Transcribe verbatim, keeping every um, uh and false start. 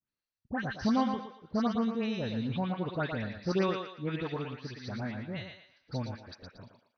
ただその、その文献以外で日本のこと書いてないので、それをよりどころにするしかないので、そうなっちゃったと。